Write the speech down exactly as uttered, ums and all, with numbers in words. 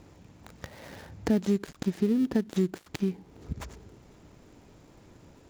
таджикский фильм таджикский